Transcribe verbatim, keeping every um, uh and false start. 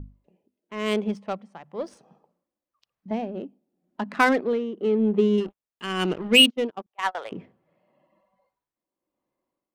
and his twelve disciples, they are currently in the um, region of Galilee.